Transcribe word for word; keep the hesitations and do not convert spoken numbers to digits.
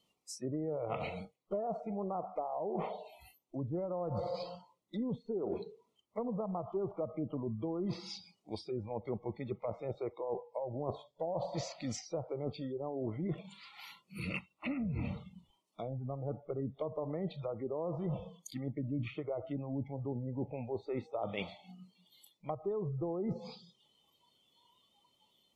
Seria péssimo Natal o de Herodes. E o seu? Vamos a Mateus capítulo dois. Vocês vão ter um pouquinho de paciência com algumas tosses que certamente irão ouvir. Ainda não me recuperei totalmente da virose que me impediu de chegar aqui no último domingo, como vocês sabem. Mateus dois,